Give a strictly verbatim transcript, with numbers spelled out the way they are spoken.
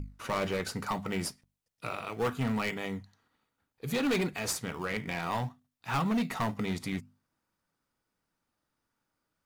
projects and companies uh, working in Lightning. If you had to make an estimate right now, how many companies do you